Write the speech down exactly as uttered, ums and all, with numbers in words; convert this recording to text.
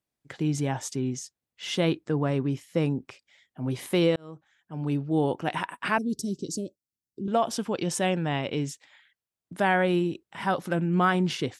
Ecclesiastes shape the way we think and we feel and we walk? Like, how, how do we take it? So lots of what you're saying there is very helpful and mind shifting.